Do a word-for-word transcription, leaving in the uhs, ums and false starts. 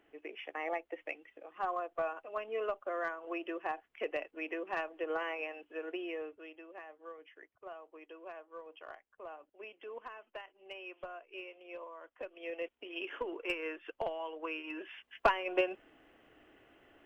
I like to think so. However, when you look around, we do have Cadet, we do have the Lions, the Leos, we do have Rotary Club, we do have Rotaract Club. We do have that neighbor in your community who is always finding